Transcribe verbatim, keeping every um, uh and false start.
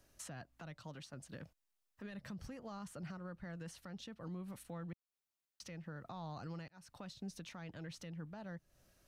upset that I called her sensitive. I'm at a complete loss on how to repair this friendship or move it forward because I don't understand her at all. And when I ask questions to try and understand her better,